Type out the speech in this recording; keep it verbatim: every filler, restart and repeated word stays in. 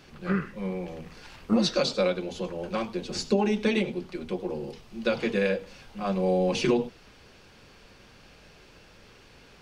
うん、もしかしたらでもそのなんていうんでしょう、ストーリーテリングっていうところだけであの拾って